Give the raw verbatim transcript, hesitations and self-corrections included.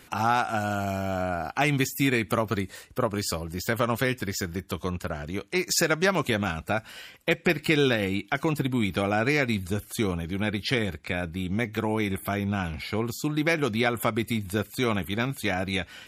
a, uh, a investire i propri, i propri soldi. Stefano Feltri si è detto contrario, e se l'abbiamo chiamata è perché lei ha contribuito alla realizzazione di una ricerca di McGraw-Hill Financial sul livello di alfabetizzazione finanziaria